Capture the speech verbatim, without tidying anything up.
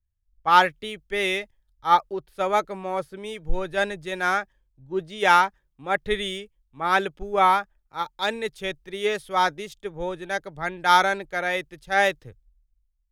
Party पेय आ उत्सवक मौसमी भोजन जेना गुजिया, मठरी, मालपुआ आ अन्य क्षेत्रीय स्वादिष्ट भोजनक भण्डारण करैत छथि।